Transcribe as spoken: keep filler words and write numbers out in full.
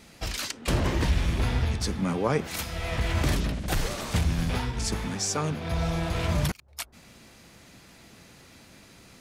You took my wife. You took my son.